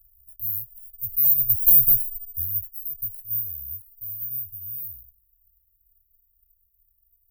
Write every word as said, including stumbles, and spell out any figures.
drafts afforded the safest and cheapest means for remitting money.